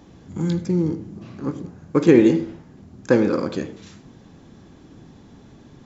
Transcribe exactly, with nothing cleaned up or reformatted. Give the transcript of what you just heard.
I think okay okay already time is up okay